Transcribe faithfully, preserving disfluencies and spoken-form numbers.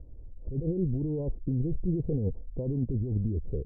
Federal bureau of ইনভেস্টিগেশনও তদন্তে যোগ দিয়েছে।